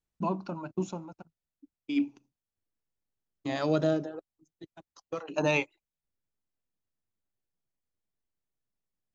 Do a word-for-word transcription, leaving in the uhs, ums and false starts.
باكتر ما توصل مثلا تجيب. يعني هو ده ده اختيار الهدايا.